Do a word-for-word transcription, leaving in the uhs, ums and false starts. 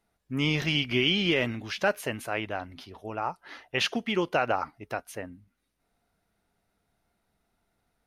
Niri gehien gustatzen zaidan kirola esku-pilota da, eta zen.